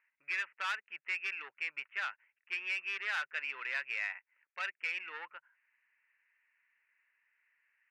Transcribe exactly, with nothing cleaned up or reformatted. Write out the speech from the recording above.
गिरफ्तार कीते गए लोकें बिच्चा केइयें गी रिहा करी ओड़ेआ गया है, पर केईं लोक